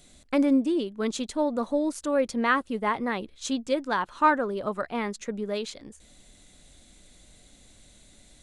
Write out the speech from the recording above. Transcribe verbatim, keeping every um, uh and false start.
And indeed, when she told the whole story to Matthew that night, she did laugh heartily over Anne's tribulations.